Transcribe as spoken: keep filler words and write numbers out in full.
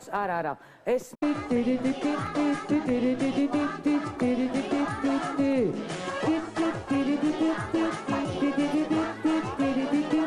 ārā, ārā. Es...